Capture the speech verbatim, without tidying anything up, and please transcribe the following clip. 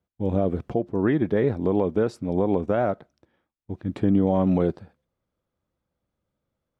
We'll have a potpourri today, a little of this and a little of that. We'll continue on with